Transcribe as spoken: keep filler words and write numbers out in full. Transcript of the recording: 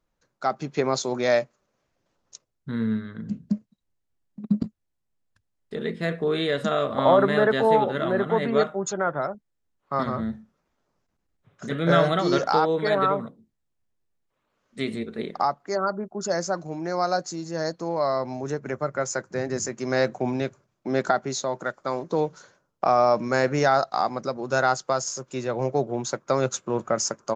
काफी फेमस हो गया है। हम्म चलिए खैर, कोई ऐसा अ, और मैं मेरे को जैसे उधर मेरे आऊंगा ना को एक भी ये बार। पूछना था। हाँ हम्म हाँ। हम्म जब भी मैं अ, आऊंगा ना कि उधर तो आपके मैं यहाँ जरूर। जी जी बताइए। आपके यहाँ भी कुछ ऐसा घूमने वाला चीज है तो अ, मुझे प्रेफर कर सकते हैं, जैसे कि मैं घूमने में काफी शौक रखता हूँ, तो अ, मैं भी आ, आ, मतलब उधर आसपास की जगहों को घूम सकता हूँ, एक्सप्लोर कर सकता हूँ।